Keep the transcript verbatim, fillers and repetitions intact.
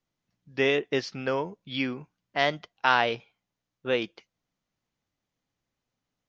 There is no you and I. Wait.